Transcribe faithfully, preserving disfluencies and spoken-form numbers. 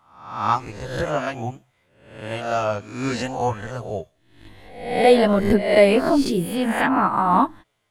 Rất là manh mún, là người dân ồn rất là khổ. Đây là một thực tế không chỉ riêng xã Mỏ Ó,